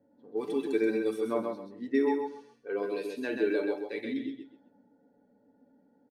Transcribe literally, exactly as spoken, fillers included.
son retour du côté de Nofenor dans une vidéo lors de la finale de la World Tag League.